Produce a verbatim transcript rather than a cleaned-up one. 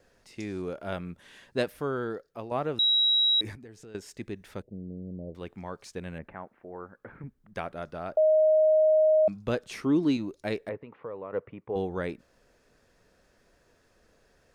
too, um, that for a lot of there's a stupid fucking meme of like Marx didn't account for dot dot dot. But truly, I, I think for a lot of people right